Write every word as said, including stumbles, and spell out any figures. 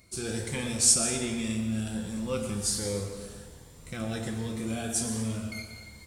Uh, kind of sighting and, uh, and looking, so kind of liking to look at that. So I'm gonna